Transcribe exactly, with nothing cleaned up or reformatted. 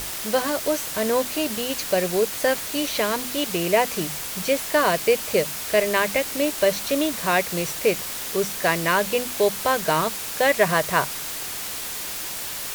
वह उस अनोखे बीज पर्वोत्सव की शाम की बेला थी, जिसका आतिथ्य कर्नाटक में पश्चिमी घाट में स्थित उसका नागिन पोप्पा गाँव कर रहा था।